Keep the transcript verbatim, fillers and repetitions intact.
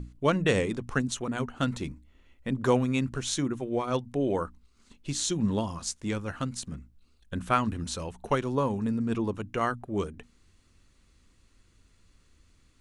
One day the prince went out hunting, and going in pursuit of a wild boar, he soon lost the other huntsmen, and found himself quite alone in the middle of a dark wood.